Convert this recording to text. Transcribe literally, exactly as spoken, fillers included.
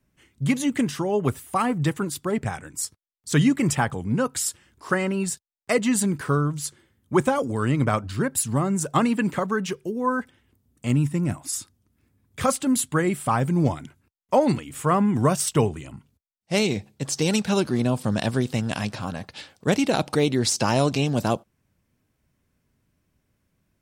gives you control with five different spray patterns, so you can tackle nooks, crannies, edges, and curves without worrying about drips, runs, uneven coverage, or anything else. Custom Spray five in one. Only from Rust-Oleum. Hey, it's Danny Pellegrino from Everything Iconic. Ready to upgrade your style game without